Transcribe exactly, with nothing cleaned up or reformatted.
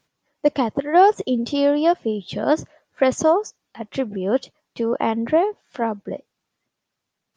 The cathedral's interior features frescoes attributed to Andrea Fabre.